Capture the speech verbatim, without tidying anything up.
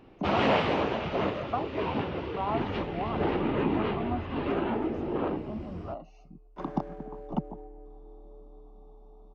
The function is derived from one almost exclusively in English.